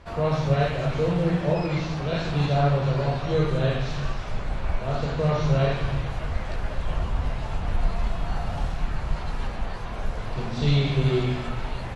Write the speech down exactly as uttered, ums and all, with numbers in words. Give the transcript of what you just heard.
Cross track, absolutely. Always, the rest of these animals are all purebreds. That's a cross track. You can see the